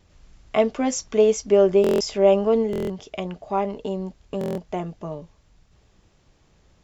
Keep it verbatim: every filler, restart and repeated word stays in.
Empress Place Building Serangoon Link and Kwan Im Tng Temple.